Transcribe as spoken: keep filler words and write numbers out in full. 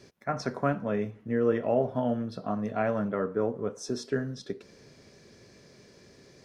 Consequently, nearly all homes on the island are built with cisterns to